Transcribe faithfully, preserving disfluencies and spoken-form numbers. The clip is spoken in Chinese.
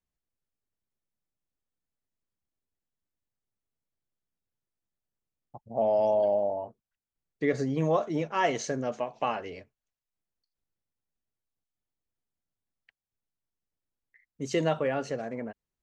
哦，这个是因我因爱生的霸霸凌。你现在回想起来那个男。